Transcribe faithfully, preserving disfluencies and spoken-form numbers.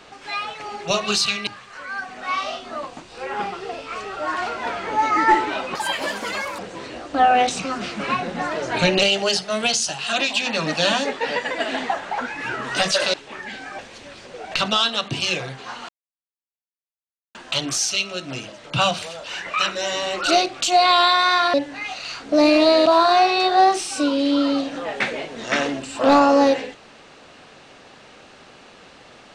What was her name? Marissa. Her name was Marissa. How did you know that? That's good. Come on up here and sing with me. Puff the magic dragon, lay by the sea, and frolic